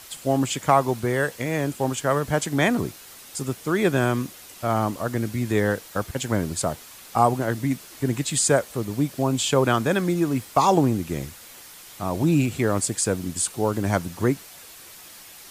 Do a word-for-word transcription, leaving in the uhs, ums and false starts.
former Chicago Bear, and former Chicago Bear Patrick Mannelly. So the three of them um, are going to be there. Or Patrick Mannelly, sorry. Uh, we're going to be going to get you set for the week one showdown. Then immediately following the game, uh, we here on six seventy The Score are going to have the great